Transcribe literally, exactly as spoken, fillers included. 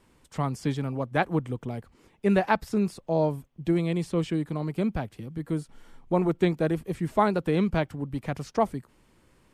transition and what that would look like in the absence of doing any socio-economic impact here, because one would think that if, if you find that the impact would be catastrophic,